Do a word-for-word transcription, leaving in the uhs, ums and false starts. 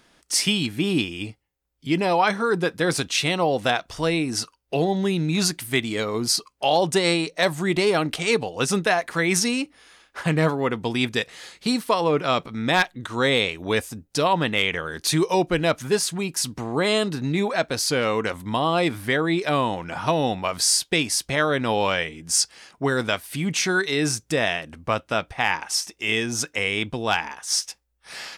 T V? You know, I heard that there's a channel that plays only music videos all day, every day on cable. Isn't that crazy? I never would have believed it. He followed up Matt Gray with Dominator to open up this week's brand new episode of my very own home of space paranoids, where the future is dead, but the past is a blast.